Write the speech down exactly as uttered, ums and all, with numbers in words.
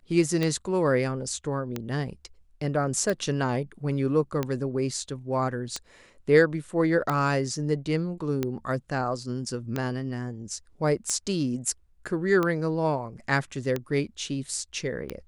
He is in his glory on a stormy night. And on such a night, when you look over the waste of waters, there before your eyes in the dim gloom are thousands of Mananans, white steeds, careering along after their great chief's chariot.